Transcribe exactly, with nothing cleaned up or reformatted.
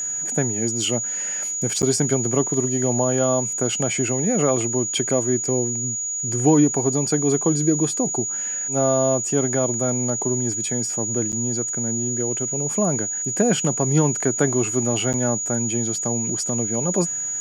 Faktem jest, że w tysiąc dziewięćset czterdziestym piątym roku drugiego maja też nasi żołnierze, aż było ciekawiej, to dwoje pochodzącego z okolic Białegostoku na Tiergarten, na kolumnie zwycięstwa w Berlinie zatknęli biało-czerwoną flagę. I też na pamiątkę tegoż wydarzenia ten dzień został ustanowiony.